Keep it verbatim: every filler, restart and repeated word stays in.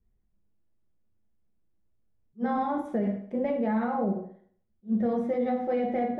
Nossa, que legal! Então você já foi até